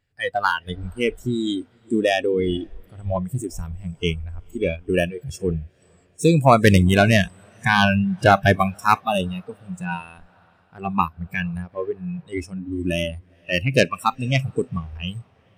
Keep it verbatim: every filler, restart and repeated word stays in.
ไอ้ตลาดในกรุงเทพที่ดูแลโดยกทมมีแค่สิบสามแห่งเองนะครับที่เหลือดูแลโดยเอกชนซึ่งพอมันเป็นอย่างนี้แล้วเนี่ยการจะไปบังคับอะไรเงี้ยก็คงจะลำบากเหมือนกันนะเพราะเป็นเอกชนดูแลแต่ถ้าเกิดบังคับในแง่ของกฎหมาย